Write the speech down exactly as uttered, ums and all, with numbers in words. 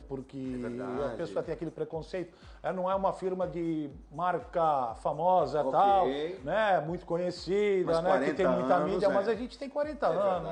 Porque é a pessoa tem aquele preconceito. É, não é uma firma de marca famosa, okay, tal, né? Muito conhecida, né? Que tem muita anos, mídia, é. Mas a gente tem quarenta é anos.